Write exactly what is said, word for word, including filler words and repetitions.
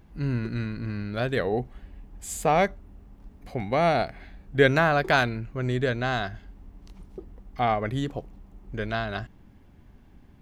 อืมอืมอืมแล้วเดี๋ยวสักผมว่าเดือนหน้าละกันวันนี้เดือนหน้าอ่าวันที่ยี่สิบหกเดือนหน้านะ